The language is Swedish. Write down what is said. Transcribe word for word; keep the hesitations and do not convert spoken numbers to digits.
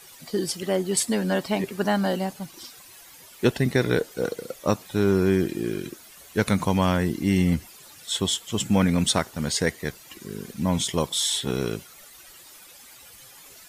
betyder för dig just nu när du tänker på den möjligheten? Jag tänker att uh, jag kan komma i så, så småningom sakta men säkert uh, någon slags uh,